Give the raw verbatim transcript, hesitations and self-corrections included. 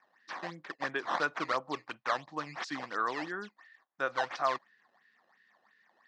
think, and it sets it up with the dumpling scene earlier, that that's how